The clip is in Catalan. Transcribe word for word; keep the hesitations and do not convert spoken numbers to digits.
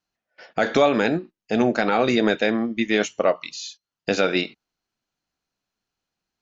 Actualment, en un canal hi emetem vídeos propis, és a dir.